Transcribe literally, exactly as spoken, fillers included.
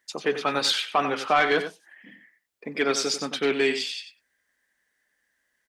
ist auf jeden Fall eine spannende Frage. Ich denke, das ist natürlich